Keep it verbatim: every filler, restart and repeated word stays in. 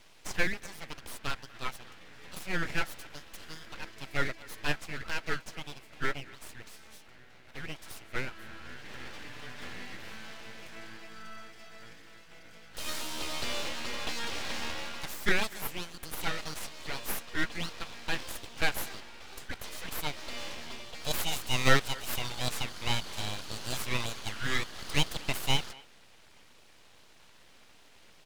Experiences of an expanding desert easier has to maintain and develop as your opportunity for many resources you need to survive. The flag is really designed to suggest urban and advanced capacity to reduce recycling. This is the large incineration plant uh, in Israel in the Ruhr, twenty percent.